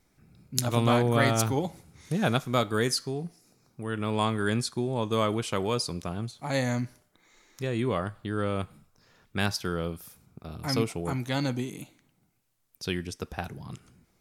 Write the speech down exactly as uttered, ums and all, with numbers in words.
Enough I don't about know, grade uh, school. Yeah, enough about grade school. We're no longer in school, although I wish I was sometimes. I am. Yeah, you are. You're a master of uh, social work. I'm gonna be. So you're just a Padawan.